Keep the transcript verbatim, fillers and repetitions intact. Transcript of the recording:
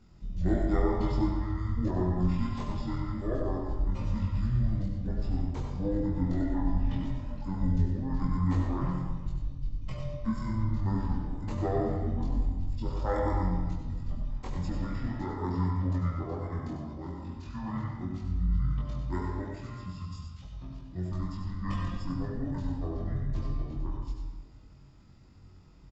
No guy just like me, you are ambitious, just like you are, and if you genuinely want to grow and develop your vision in the Lord and in your life, it's immeasurable, invaluable to have that in you. And so make sure that as you're growing in God and in your life, to curate a community that helps you to succeed. Don't forget to be good and say, my Lord is a power of me, as a power of Christ.